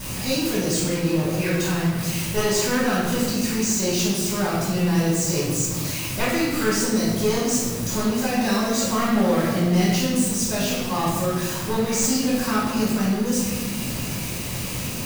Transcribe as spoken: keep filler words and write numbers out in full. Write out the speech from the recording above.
Paid for this radio airtime that is heard on fifty-three stations throughout the United States. Every person that gives twenty-five dollars or more and mentions the special offer will receive a copy of my newest